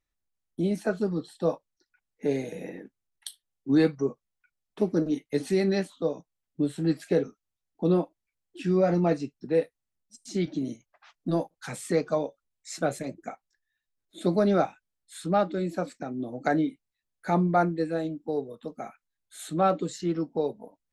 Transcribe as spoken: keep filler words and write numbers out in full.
印刷物と、えー、ウェブ、特に エスエヌエス と結びつける、この キューアール マジックで地域にの活性化をしませんか。そこにはスマート印刷館の他に看板デザイン工房とかスマートシール工房、